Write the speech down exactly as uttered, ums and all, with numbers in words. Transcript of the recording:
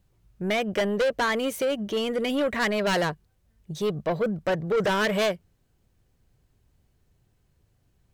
मैं गंदे पानी से गेंद नहीं उठाने वाला। ये बहुत बदबूदार है।